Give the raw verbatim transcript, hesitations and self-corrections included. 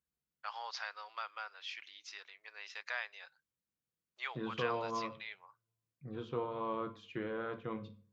然后才能慢慢的去理解里面的一些概念。你有过这样的经历吗？你是说学这种